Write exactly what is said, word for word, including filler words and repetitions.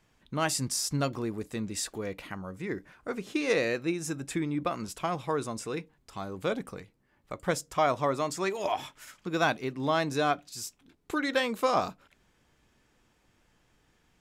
nice and snugly within the square camera view. Over here, these are the two new buttons, tile horizontally, tile vertically. If I press tile horizontally, oh, look at that, it lines out just pretty dang far.